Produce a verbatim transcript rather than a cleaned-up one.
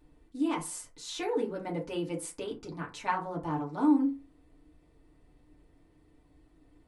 Yes, surely women of David's state did not travel about alone.